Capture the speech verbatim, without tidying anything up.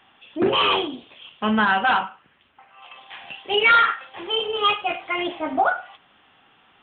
Hindi. O nada. Bila, hindi niya check ka ni sabot?